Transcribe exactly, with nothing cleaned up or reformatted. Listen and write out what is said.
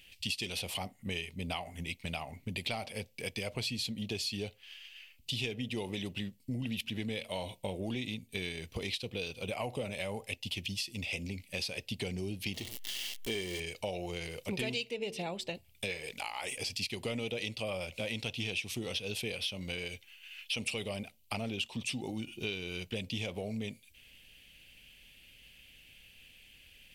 de stiller sig frem med, med navn end ikke med navn. Men det er klart, at, at det er præcis som Ida siger, de her videoer vil jo blive, muligvis blive ved med at, at rulle ind øh, på Ekstrabladet, og det afgørende er jo, at de kan vise en handling, altså at de gør noget ved det. Øh, og, øh, og Men gør det, de ikke det ved at tage afstand? Øh, nej, altså de skal jo gøre noget, der ændrer, der ændrer de her chaufførers adfærd, som, øh, som trykker en anderledes kultur ud øh, blandt de her vognmænd.